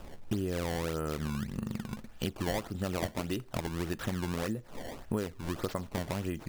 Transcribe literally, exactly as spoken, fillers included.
Et, euh, et puis voilà, je vous dis un verra point D avec vos étrennes de Noël. Ouais, j'ai soixante-cinq ans, j'ai